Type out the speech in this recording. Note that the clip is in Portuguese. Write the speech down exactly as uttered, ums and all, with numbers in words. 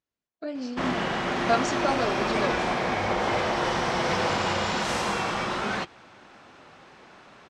Imagina. Vamos se falando de novo.